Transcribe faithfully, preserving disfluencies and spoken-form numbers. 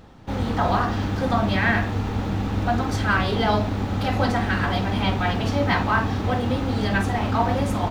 แต่ว่าคือตอนเนี้ยมันต้องใช้แล้วแค่ควรจะหาอะไรมาแทนไหมไม่ใช่แบบว่าวันนี้ไม่มีแล้วนักแสดงก็ไม่ได้สอบ